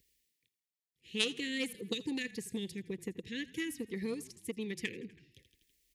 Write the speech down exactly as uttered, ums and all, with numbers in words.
Hey guys, welcome back to Small Talk with Sid, the podcast with your host, Sydney Matone.